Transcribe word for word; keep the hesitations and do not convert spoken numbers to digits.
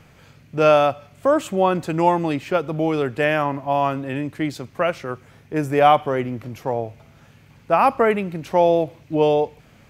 The first one to normally shut the boiler down on an increase of pressure is the operating control. The operating control will